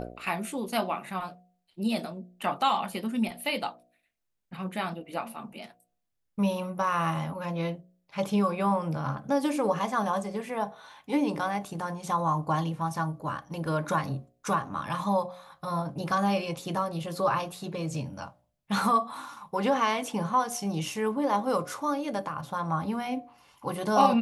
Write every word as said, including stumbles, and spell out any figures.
函数在网上你也能找到，而且都是免费的，然后这样就比较方便。明白，我感觉还挺有用的。那就是我还想了解，就是因为你刚才提到你想往管理方向管那个转移转嘛，然后嗯，你刚才也提到你是做 I T 背景的，然后我就还挺好奇，你是未来会有创业的打算吗？因为我觉哦，得。